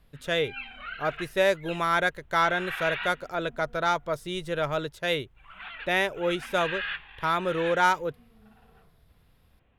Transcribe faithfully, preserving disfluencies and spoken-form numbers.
छै, अतिशय गुमारक कारण सड़कक अलकतरा पसिझ रहल छै, तेँ ओहिसभ ठाम रोड़ा ओछाओन नहि होयबाक चाही।